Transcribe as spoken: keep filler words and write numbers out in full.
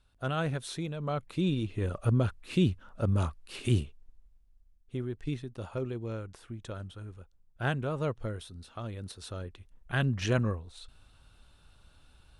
And I have seen a marquis here, a marquis, a marquis. He repeated the holy word three times over. And other persons high in society, and generals.